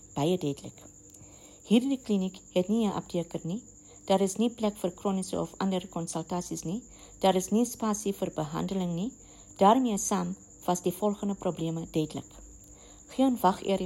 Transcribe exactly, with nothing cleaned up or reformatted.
baie redelik. Hierdie kliniek het nie 'n apteker nie. Daar is nie plek vir kroniese of ander konsultasies nie. Daar is nie spasie vir behandeling nie. Daarmee saam was die volgende probleme duidelik. Geen wagarea